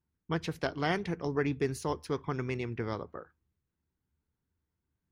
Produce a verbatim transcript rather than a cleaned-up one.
Much of that land had already been sold to a condominium developer.